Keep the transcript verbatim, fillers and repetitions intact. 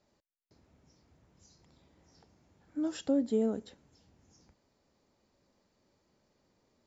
ну что делать